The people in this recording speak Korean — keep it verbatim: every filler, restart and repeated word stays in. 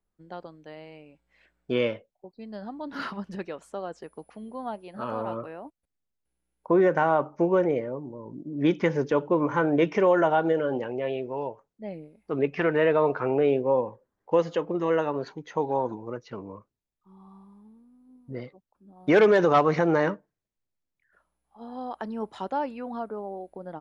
간다던데 예. 거기는 한 번도 가본 적이 없어가지고 궁금하긴 아, 하더라고요. 거기가 다 부근이에요. 뭐, 밑에서 조금 한 몇 킬로 올라가면은 양양이고, 네. 또 몇 킬로 내려가면 강릉이고, 거기서 조금 더 올라가면 속초고, 뭐, 그렇죠, 뭐. 아, 네. 그렇구나. 여름에도 가보셨나요? 아, 아니요. 바다 이용하려고는